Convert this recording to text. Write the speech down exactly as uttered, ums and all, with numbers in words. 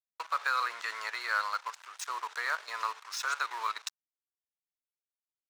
El paper de l'enginyeria en la construcció europea i en el procés de globalització.